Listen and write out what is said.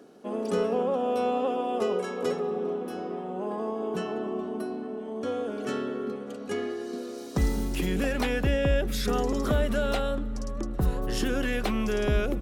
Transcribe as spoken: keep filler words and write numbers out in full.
Келер ме деп шалғайдан жүрегімді